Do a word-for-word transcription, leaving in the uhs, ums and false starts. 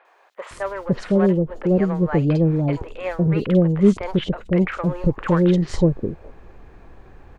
The cellar was flooded with a yellow light, and the air reeked with the stench of petroleum torches.